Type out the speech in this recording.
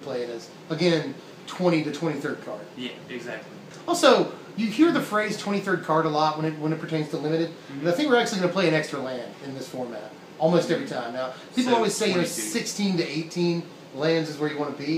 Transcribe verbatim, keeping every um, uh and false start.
playing as, again, twenty to twenty-third card. Yeah, exactly. Also, you hear the phrase twenty-third card a lot when it when it pertains to limited. Mm-hmm. I think we're actually going to play an extra land in this format almost every time. Now, people so always say you know, sixteen to eighteen lands is where you want to be.